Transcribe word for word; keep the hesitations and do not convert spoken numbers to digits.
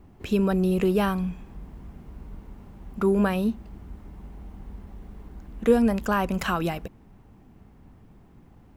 พิมพ์วันนี้หรือยังรู้ไหมเรื่องนั้นกลายเป็นข่าวใหญ่ไป